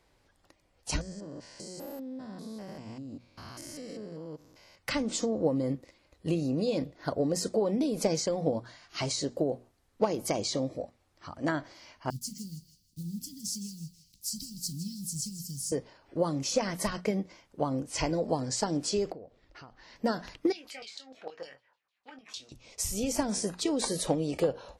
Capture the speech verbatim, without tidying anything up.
看出我们里面我们是过内在生活还是过外在生活。好，那好，这个我们真的是要知道怎么样子这样子是往下扎根，往才能往上结果。好，那内在生活的问题实际上是就是从一个